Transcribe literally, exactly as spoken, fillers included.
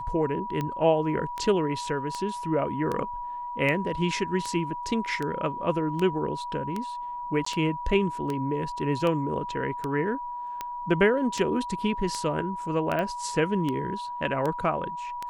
important in all the artillery services throughout Europe, and that he should receive a tincture of other liberal studies, which he had painfully missed in his own military career, the Baron chose to keep his son for the last seven years at our college,